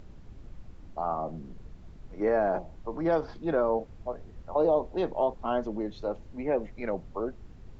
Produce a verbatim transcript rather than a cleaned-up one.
Um, yeah, but we have, you know, all, all, we have all kinds of weird stuff. We have, you know, bird